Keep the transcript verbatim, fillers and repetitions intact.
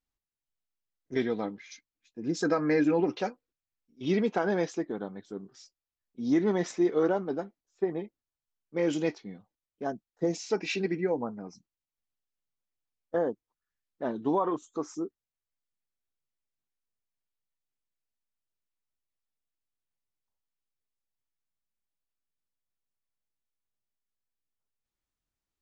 veriyorlarmış. İşte liseden mezun olurken yirmi tane meslek öğrenmek zorundasın. yirmi mesleği öğrenmeden seni mezun etmiyor. Yani tesisat işini biliyor olman lazım. Evet. Yani duvar ustası,